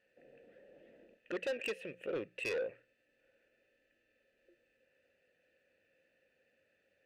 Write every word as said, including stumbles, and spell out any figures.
Go down to get some food, too.